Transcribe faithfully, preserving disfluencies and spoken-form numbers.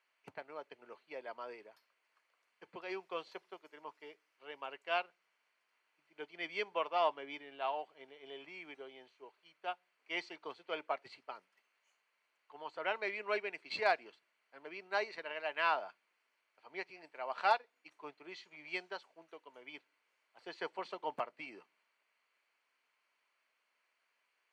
esta nueva tecnología de la madera, es porque hay un concepto que tenemos que remarcar, y lo tiene bien bordado Mevir en, la, en, en el libro y en su hojita, que es el concepto del participante. Como sabrán, en Mevir no hay beneficiarios. En Mevir nadie se le regala nada. Las familias tienen que trabajar y construir sus viviendas junto con Mevir, hacer ese esfuerzo compartido.